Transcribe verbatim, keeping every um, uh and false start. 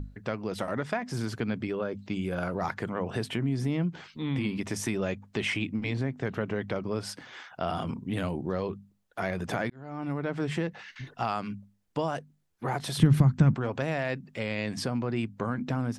Douglas artifacts? Is this going to be like the uh, Rock and Roll History Museum? Mm. Do you get to see like the sheet music that Frederick Douglass, um, you know, wrote Eye of the Tiger on or whatever the shit? Um, but Rochester fucked up real bad, and somebody burnt down his